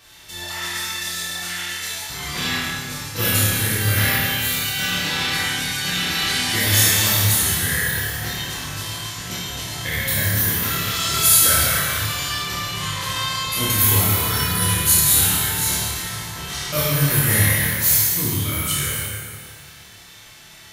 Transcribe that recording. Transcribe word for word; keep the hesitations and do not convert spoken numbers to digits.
Who loves you?